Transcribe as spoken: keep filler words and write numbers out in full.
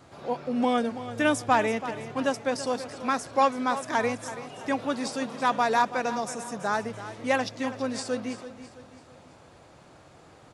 humano, transparente, onde as pessoas mais pobres, mais carentes tenham condições de trabalhar para a nossa cidade e elas tenham condições de